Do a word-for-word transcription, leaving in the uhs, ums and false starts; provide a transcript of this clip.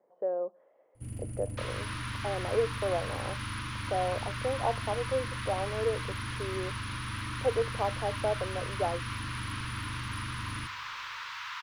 so it's good for me. And my ears full right now. So I think I'll probably just download it just to put this podcast up and let you guys